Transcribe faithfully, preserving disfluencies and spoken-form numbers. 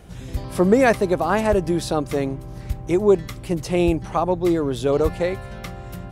For me, I think if I had to do something, it would contain probably a risotto cake.